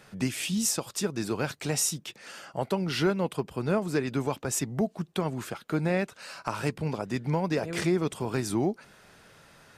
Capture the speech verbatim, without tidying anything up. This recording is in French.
Défi, sortir des horaires classiques. En tant que jeune entrepreneur, vous allez devoir passer beaucoup de temps à vous faire connaître, à répondre à des demandes et à et créer oui. votre réseau.